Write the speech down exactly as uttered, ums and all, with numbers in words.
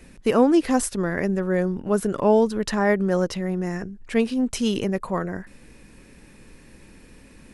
The only customer in the room was an old, retired military man, drinking tea in a corner.